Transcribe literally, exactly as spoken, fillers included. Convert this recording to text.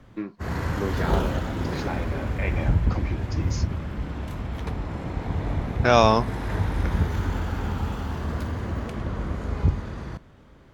Hm, loyale, kleine, enge Communities. Ja.